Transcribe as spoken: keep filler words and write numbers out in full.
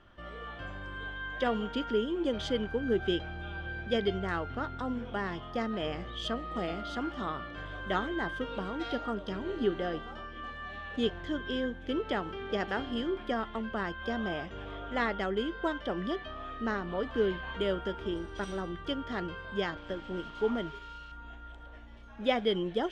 Trong triết lý nhân sinh của người Việt, gia đình nào có ông bà, cha mẹ sống khỏe, sống thọ, đó là phước báo cho con cháu nhiều đời. Việc thương yêu, kính trọng và báo hiếu cho ông bà, cha mẹ là đạo lý quan trọng nhất mà mỗi người đều thực hiện bằng lòng chân thành và tự nguyện của mình. Gia đình giáo